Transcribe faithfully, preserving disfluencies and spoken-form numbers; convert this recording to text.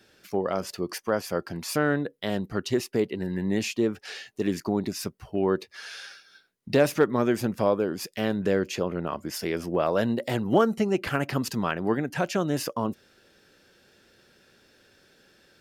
for us to express our concern and participate in an initiative that is going to support desperate mothers and fathers and their children, obviously, as well. And and one thing that kind of comes to mind, and we're going to touch on this on